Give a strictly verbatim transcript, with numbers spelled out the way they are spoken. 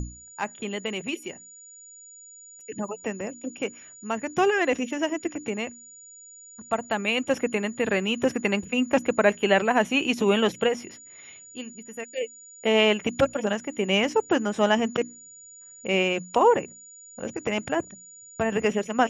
¿A quién les beneficia? Si no hago entender, porque más que todo le beneficia a esa gente que tiene apartamentos, que tienen terrenitos, que tienen fincas, que para alquilarlas así y suben los precios. Y y usted sabe que eh, el tipo de personas que tiene eso, pues no son la gente eh, pobre, son los que tienen plata para enriquecerse más.